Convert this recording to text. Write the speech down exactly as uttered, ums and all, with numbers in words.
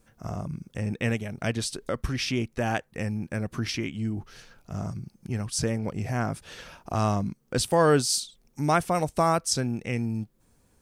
Um, and, and again, I just appreciate that and, and appreciate you, um, you know, saying what you have. Um, as far as my final thoughts and, and